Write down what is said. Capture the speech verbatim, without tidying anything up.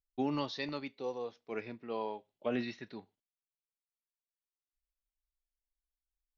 Uh, no sé, no vi todos. Por ejemplo, ¿cuáles viste tú?